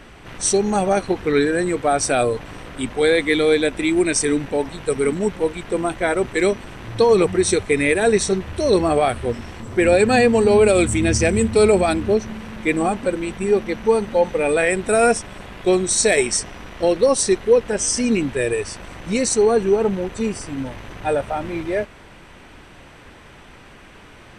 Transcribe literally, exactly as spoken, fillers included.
son más bajos que los del año pasado y puede que lo de la tribuna sea un poquito, pero muy poquito más caro, pero todos los precios generales son todos más bajos. Pero además hemos logrado el financiamiento de los bancos que nos han permitido que puedan comprar las entradas con seis o doce cuotas sin interés. Y eso va a ayudar muchísimo a la familia